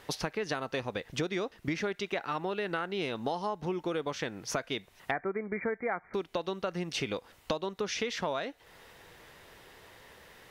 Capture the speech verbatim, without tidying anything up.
সংস্থাকে জানাতে হবে। যদিও বিষয়টিকে আমলে না নিয়ে মহা ভুল করে বসেন সাকিব। এতদিন বিষয়টি আকতুর তদন্তাধীন ছিল, তদন্ত শেষ হওয়ায়